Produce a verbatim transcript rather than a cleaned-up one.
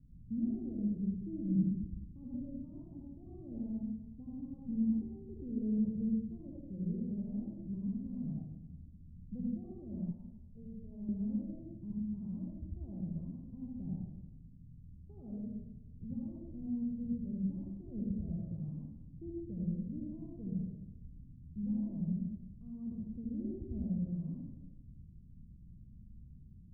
millions of students have been taught a formula that has nothing to do with chemistry or mathematics. The formula is for writing a five-paragraph essay. First, write an introductory paragraph to state the argument. Then, add three paragraphs